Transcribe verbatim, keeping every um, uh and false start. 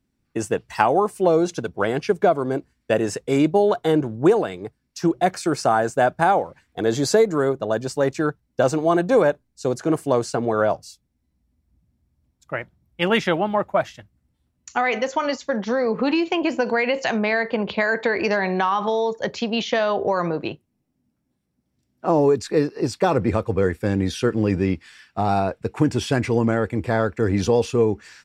is that power flows to the branch of government that is able and willing to exercise that power. And as you say, Drew, the legislature doesn't want to do it, so it's going to flow somewhere else. That's great. Alicia, one more question. All right, this one is for Drew. Who do you think is the greatest American character, either in novels, a T V show, or a movie? Oh, it's it's got to be Huckleberry Finn. He's certainly the uh, the quintessential American character. He's also